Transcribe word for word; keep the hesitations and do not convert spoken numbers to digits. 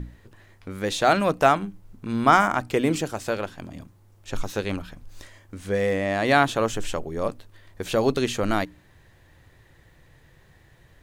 ושאלנו אותם, מה הכלים שחסר לכם היום, שחסרים לכם? והיה שלוש אפשרויות. אפשרות ראשונה,